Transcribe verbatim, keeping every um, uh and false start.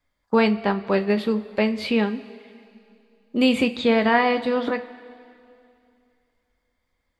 cuentan pues de su pensión, ni siquiera ellos